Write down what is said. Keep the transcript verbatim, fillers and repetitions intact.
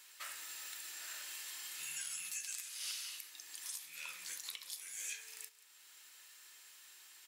なんでだ。なんでこの俺が。